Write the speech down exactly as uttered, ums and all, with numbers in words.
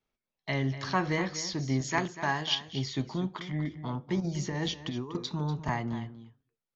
Elle traverse des alpages et se conclut en paysage de haute montagne.